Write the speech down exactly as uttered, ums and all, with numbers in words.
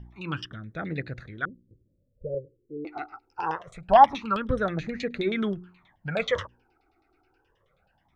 עם משכנתה מלכתחילה. הסיטואציה שאנחנו מדברים פה זה אנשים שכאילו במשך